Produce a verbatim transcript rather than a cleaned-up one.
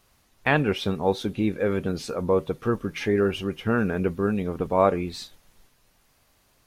Anderson also gave evidence about the perpetrators' return and the burning of the bodies.